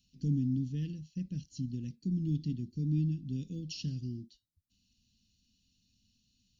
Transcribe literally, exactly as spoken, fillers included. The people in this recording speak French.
La commune nouvelle fait partie de la communauté de communes de Haute-Charente.